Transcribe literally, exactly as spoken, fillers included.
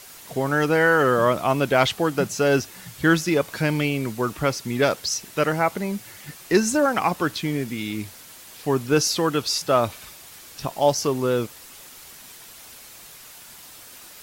corner there or on the dashboard that says, here's the upcoming WordPress meetups that are happening. Is there an opportunity for this sort of stuff to also live